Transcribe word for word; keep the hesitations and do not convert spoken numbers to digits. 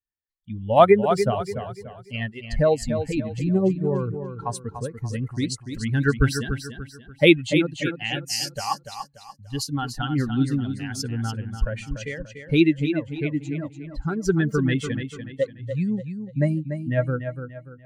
You log into log the software, and it tells you, hey, did you know your cost per click has increased three hundred percent? Hey, did you know that your ads stopped this amount of time? You're losing a massive amount of impression share. Hey, did you know? Hey, did you know? Tons of information that you may never